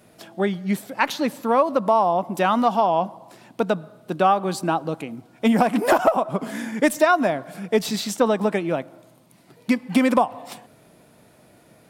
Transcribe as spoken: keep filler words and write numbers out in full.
where you th- actually throw the ball down the hall, but the, the dog was not looking. And you're like, no, it's down there. And she, she's still like looking at you like, give, give me the ball.